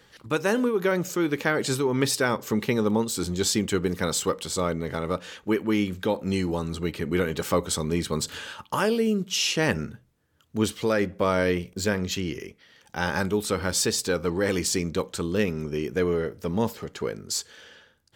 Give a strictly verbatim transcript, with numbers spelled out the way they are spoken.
But then we were going through the characters that were missed out from King of the Monsters and just seemed to have been kind of swept aside and a kind of a, we, we've got new ones, we can we don't need to focus on these ones. Eileen Chen was played by Zhang Ziyi, uh, and also her sister, the rarely seen Doctor Ling. The, they were the Mothra twins.